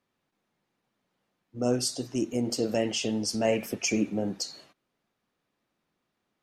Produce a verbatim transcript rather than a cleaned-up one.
Most of the interventions made for treatment